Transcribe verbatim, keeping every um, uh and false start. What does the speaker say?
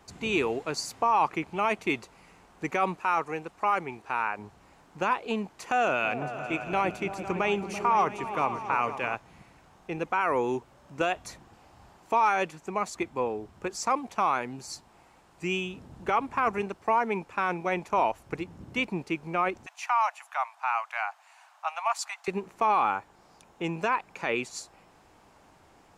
Steel, a spark ignited the gunpowder in the priming pan. That in turn ignited the main charge of gunpowder in the barrel that fired the musket ball. But sometimes the gunpowder in the priming pan went off, but it didn't ignite the charge of gunpowder, and the musket didn't fire. In that case,